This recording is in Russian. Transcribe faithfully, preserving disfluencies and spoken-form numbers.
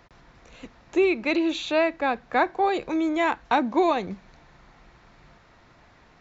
ты горишека какой у меня огонь